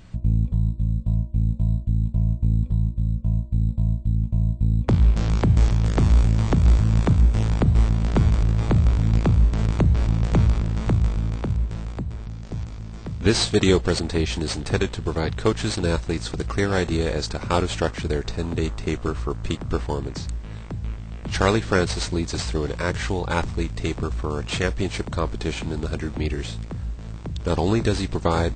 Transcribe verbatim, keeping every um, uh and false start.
This video presentation is intended to provide coaches and athletes with a clear idea as to how to structure their ten-day taper for peak performance. Charlie Francis leads us through an actual athlete taper for a championship competition in the one hundred meters. Not only does he provide